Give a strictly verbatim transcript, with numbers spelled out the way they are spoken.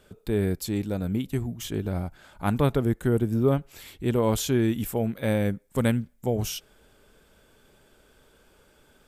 det til et eller andet mediehus eller andre, der vil køre det videre, eller også i form af, hvordan vores